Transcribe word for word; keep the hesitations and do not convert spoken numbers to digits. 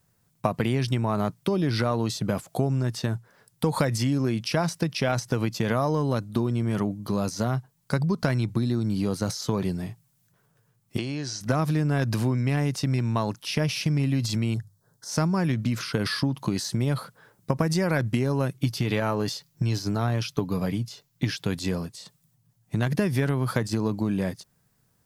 По-прежнему она то лежала у себя в комнате, то ходила и часто-часто вытирала ладонями рук глаза, как будто они были у нее засорены. И, сдавленная двумя этими молчащими людьми, сама любившая шутку и смех, попадя робела и терялась, не зная, что говорить и что делать. Иногда Вера выходила гулять.